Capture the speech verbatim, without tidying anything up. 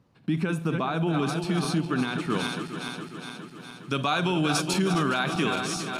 Because the Bible was too supernatural. The Bible was too miraculous.